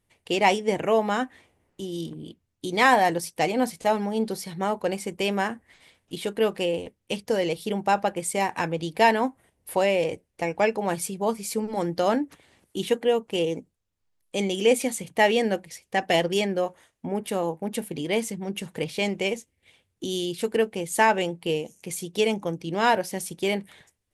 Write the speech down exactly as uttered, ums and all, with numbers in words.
que era ahí de Roma, y, y nada, los italianos estaban muy entusiasmados con ese tema, y yo creo que esto de elegir un papa que sea americano fue tal cual como decís vos, dice un montón, y yo creo que en la iglesia se está viendo que se está perdiendo muchos muchos feligreses, muchos creyentes, y yo creo que saben que, que si quieren continuar, o sea, si quieren